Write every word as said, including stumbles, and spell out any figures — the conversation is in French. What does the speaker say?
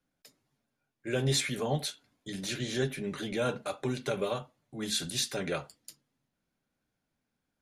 L'année suivante, il dirigeait une brigade à Poltava où il se distingua.